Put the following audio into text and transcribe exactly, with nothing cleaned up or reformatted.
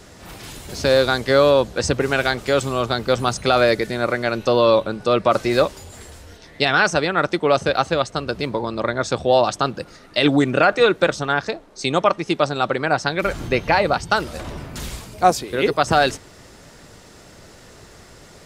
Ese ganqueo, ese primer ganqueo es uno de los ganqueos más clave que tiene Rengar en todo, en todo el partido. Y además había un artículo hace, hace bastante tiempo, cuando Rengar se jugaba bastante. El win ratio del personaje, si no participas en la primera sangre, decae bastante. Ah, sí. Creo que pasa del